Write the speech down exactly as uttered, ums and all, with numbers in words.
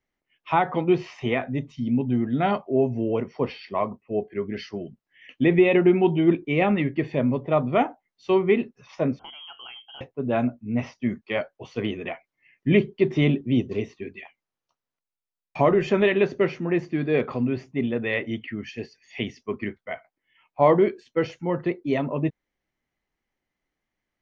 Her kan du se de ti modulene og vår forslag på progresjon. Leverer du modul én i uke femogtredve, så vil sensoren etter den neste uke og så videre. Lykke til videre i studiet. Har du generelle spørsmål i studiet, kan du stille det i kursets Facebook-gruppe. Har du spørsmål til en av de